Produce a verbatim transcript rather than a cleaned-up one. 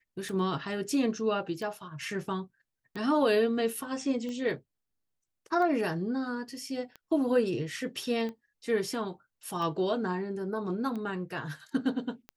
有什么还有建筑啊，比较法式风。然后我又没发现，就是他的人呢，这些会不会也是偏，就是像法国男人的那么浪漫感？